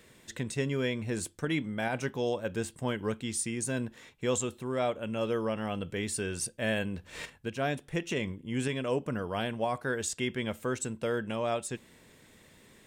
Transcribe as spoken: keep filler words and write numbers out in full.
Continuing his pretty magical, at this point, rookie season, he also threw out another runner on the bases. And the Giants pitching, using an opener, Ryan Walker escaping a first and third no-out situation.